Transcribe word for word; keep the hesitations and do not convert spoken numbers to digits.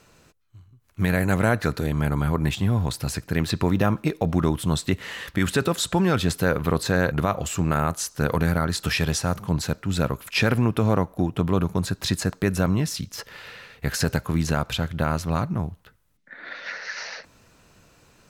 Miraj Navrátil, to je jméno mého dnešního hosta, se kterým si povídám i o budoucnosti. Vy už jste to vzpomněl, že jste v roce dva tisíce osmnáct odehráli sto šedesát koncertů za rok. V červnu toho roku to bylo dokonce třicet pět za měsíc. Jak se takový zápřah dá zvládnout?